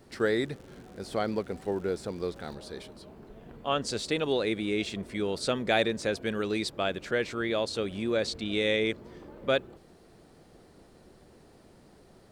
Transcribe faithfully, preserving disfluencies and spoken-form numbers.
trade, and so I'm looking forward to some of those conversations. On sustainable aviation fuel, some guidance has been released by the Treasury, also U S D A, but